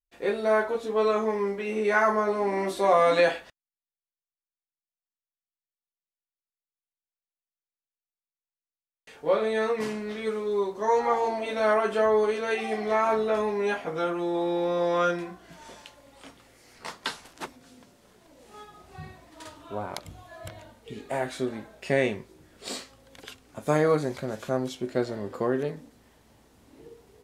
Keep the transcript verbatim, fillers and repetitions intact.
إلا كتب لهم به عمل صالح. ولينذروا قومهم إذا رجعوا إليهم لعلهم يحذرون. Wow, he actually came. I thought he wasn't gonna come just because I'm recording.